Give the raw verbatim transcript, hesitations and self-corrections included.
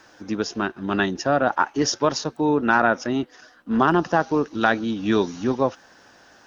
दिवसमा मनाइन्छ र यस वर्षको नारा चाहिँ मानवताको लागि योग योग अफ